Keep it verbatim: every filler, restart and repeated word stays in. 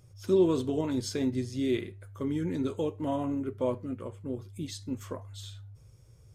Thill was born in Saint-Dizier, a commune in the Haute-Marne department of northeastern France.